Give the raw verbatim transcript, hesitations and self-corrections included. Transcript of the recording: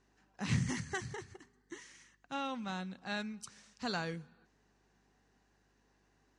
Oh, man. Um, hello.